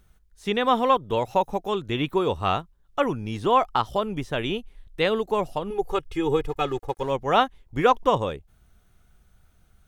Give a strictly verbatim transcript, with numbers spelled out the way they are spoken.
Cinema হলত দৰ্শকসকল দেৰিকৈ অহা আৰু নিজৰ আসন বিচাৰি তেওঁলোকৰ সন্মুখত থিয় হৈ থকা লোকসকলৰ পৰা বিৰক্ত হয়।